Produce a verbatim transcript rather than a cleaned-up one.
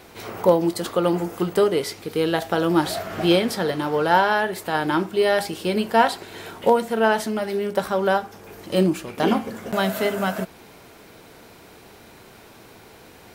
Como muchos colombocultores que tienen las palomas bien, salen a volar, están amplias, higiénicas, o encerradas en una diminuta jaula en un sótano. Una enferma